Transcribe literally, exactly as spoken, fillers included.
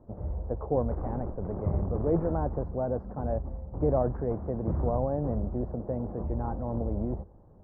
the core mechanics of the game. But wager mats just let us kind of get our creativity flowing and do some things that you're not normally used to.